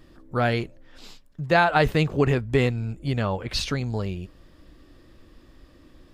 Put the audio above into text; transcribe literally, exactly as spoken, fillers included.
right? That I think would have been, you know, extremely